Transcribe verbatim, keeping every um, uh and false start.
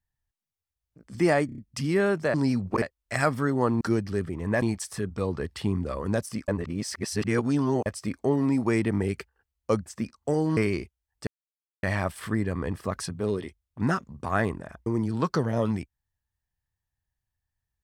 The idea that we want everyone good living, and that needs to build a team though, and that's the and the idea we know that's the only way to make, uh, it's the only way to, to have freedom and flexibility. I'm not buying that. When you look around the